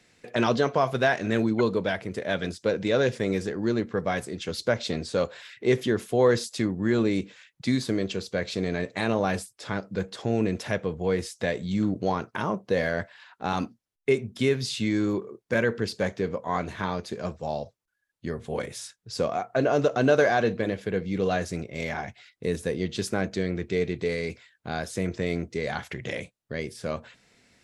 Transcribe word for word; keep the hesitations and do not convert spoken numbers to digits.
And I'll jump off of that, and then we will go back into Evans. But the other thing is it really provides introspection. So if you're forced to really do some introspection and analyze the tone and type of voice that you want out there, um, it gives you better perspective on how to evolve your voice. So uh, another another added benefit of utilizing A I is that you're just not doing the day-to-day uh, same thing day after day, right? So